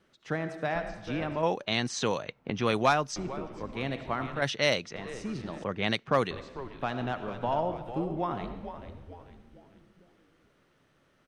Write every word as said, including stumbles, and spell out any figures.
trans fats, G M O, and soy. Enjoy wild seafood, organic farm fresh eggs, and seasonal organic produce. Find them at Revolve Food Wine.